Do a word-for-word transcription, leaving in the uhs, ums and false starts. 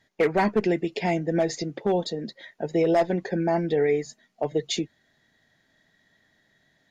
It rapidly became the most important of the eleven commanderies of the Chukchi.